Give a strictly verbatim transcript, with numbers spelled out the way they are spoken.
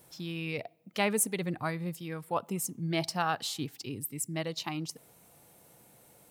You gave us a bit of an overview of what this meta shift is, this meta change.